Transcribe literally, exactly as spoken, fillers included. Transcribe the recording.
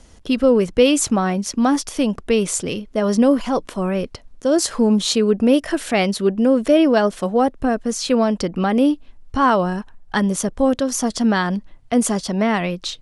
People with base minds must think basely. There was no help for it. Those whom she would make her friends would know very well for what purpose she wanted money, power, and the support of such a man and such a marriage.